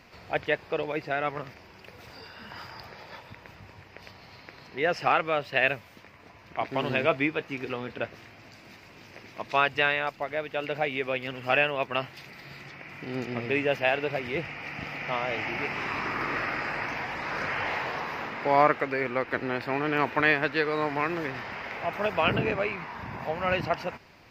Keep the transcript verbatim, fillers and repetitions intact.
आ check करो भाई शहर अपना, यह सार बस शहर ਆਪਾਂ ਨੂੰ ਹੈਗਾ बीस पच्चीस किलोमीटर। ਆਪਾਂ ਅੱਜ ਆਏ ਆਪਾਂ ਕਿਹਾ ਵੀ ਚੱਲ ਦਿਖਾਈਏ ਬਾਈਆਂ ਨੂੰ ਸਾਰਿਆਂ ਨੂੰ ਆਪਣਾ ਅੰਗਰੀ ਦਾ ਸ਼ਹਿਰ ਦਿਖਾਈਏ ਤਾਂ ਆਏ ਸੀਗੇ। ਪਾਰਕ ਦੇਖ ਲਓ ਕਿੰਨੇ ਸੋਹਣੇ ਨੇ। ਆਪਣੇ ਹਜੇ ਕਦੋਂ ਬਣਨਗੇ? ਆਪਣੇ ਬਣਨਗੇ ਬਾਈ ਆਉਣ ਵਾਲੇ ਸੱਠ